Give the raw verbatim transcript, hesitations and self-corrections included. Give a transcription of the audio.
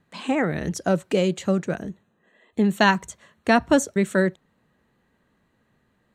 parents of gay children. In fact, Gappas referred